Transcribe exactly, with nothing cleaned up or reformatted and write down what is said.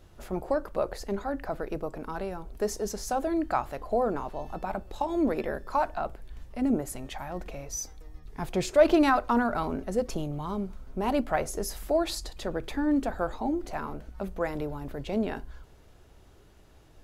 From Quirk Books in hardcover, ebook, and audio, this is a Southern Gothic horror novel about a palm reader caught up in a missing child case. After striking out on her own as a teen mom, Maddie Price is forced to return to her hometown of Brandywine, Virginia,